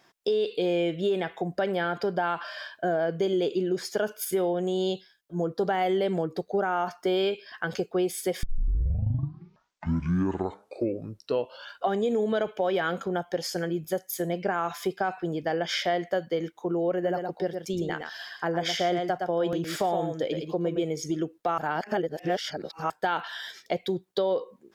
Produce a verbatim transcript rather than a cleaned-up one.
e eh, viene accompagnato da eh, delle illustrazioni molto belle, molto curate, anche queste il racconto. Ogni numero poi ha anche una personalizzazione grafica, quindi dalla scelta del colore della, della copertina, copertina alla, alla scelta, scelta poi di font e di come viene sviluppata, è tutto